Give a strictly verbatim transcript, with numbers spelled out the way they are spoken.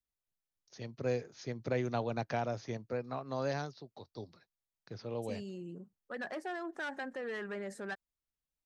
Siempre, siempre hay una buena cara, siempre no, no dejan su costumbre, que eso es lo bueno. Sí, bueno, eso me gusta bastante del venezolano.